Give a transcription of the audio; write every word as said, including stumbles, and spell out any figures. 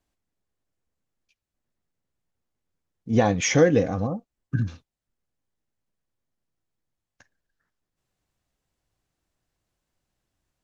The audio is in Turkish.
Yani şöyle ama